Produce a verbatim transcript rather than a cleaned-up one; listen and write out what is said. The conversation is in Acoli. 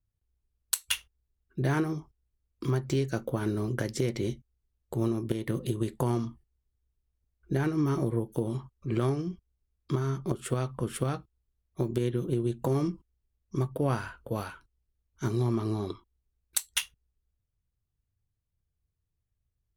Dano ma tye ka kwano gaceti kun obedo i wi kom dano ma oruko long ma ocwak ocwak obedo i wi kom makwar kwar angom angom.